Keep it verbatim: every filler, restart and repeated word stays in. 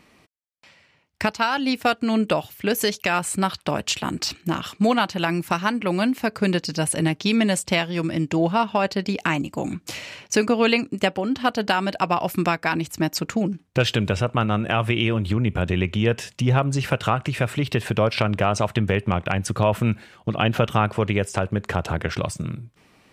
Katar liefert nun doch Flüssiggas nach Deutschland. Nach monatelangen Verhandlungen verkündete das Energieministerium in Doha heute die Einigung. Sönke Röhling, der Bund hatte damit aber offenbar gar nichts mehr zu tun. Das stimmt, das hat man an R W E und Uniper delegiert. Die haben sich vertraglich verpflichtet, für Deutschland Gas auf dem Weltmarkt einzukaufen. Und ein Vertrag wurde jetzt halt mit Katar geschlossen.